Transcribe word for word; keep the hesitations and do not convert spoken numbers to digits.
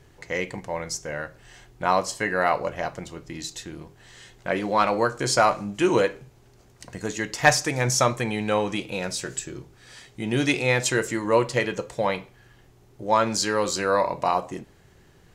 Okay, components there. Now let's figure out what happens with these two. Now you want to work this out and do it because you're testing on something you know the answer to. You knew the answer if you rotated the point one, zero, zero about the